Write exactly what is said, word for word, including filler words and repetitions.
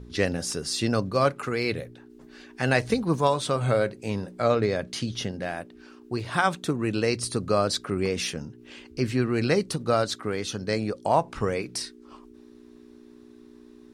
Genesis. You know, God created. And I think we've also heard in earlier teaching that we have to relate to God's creation. If you relate to God's creation, then you operate